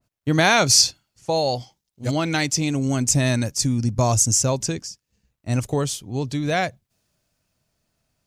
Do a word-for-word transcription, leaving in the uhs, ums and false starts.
Your Mavs fall yep. one nineteen to one ten to the Boston Celtics. And, of course, we'll do that